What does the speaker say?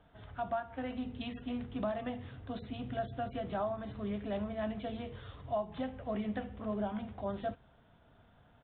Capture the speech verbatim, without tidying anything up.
अब बात करेंगे की स्किल्स के बारे में, तो सी प्लस प्लस या जावा में इसको एक लैंग्वेज आनी चाहिए। Object oriented programming concept